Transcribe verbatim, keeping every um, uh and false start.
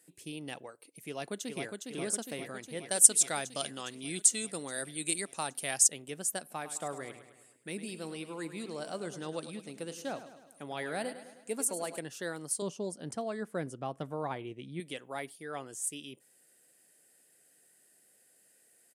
P Network. If you like what you hear, do us a favor and hit that subscribe button on YouTube and wherever you get your podcasts and give us that five-star rating. Maybe even leave a review to let others know what you think of the show. And while you're at it, give us a like and a share on the socials and tell all your friends about the variety that you get right here on the C E P.